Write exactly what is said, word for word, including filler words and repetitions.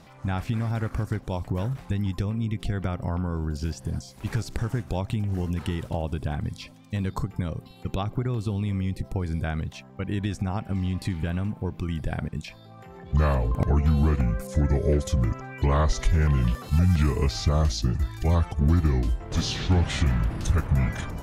Now if you know how to perfect block well, then you don't need to care about armor or resistance, because perfect blocking will negate all the damage. And a quick note, the Black Widow is only immune to poison damage, but it is not immune to venom or bleed damage. Now, are you ready for the ultimate glass cannon, ninja assassin, Black Widow destruction technique?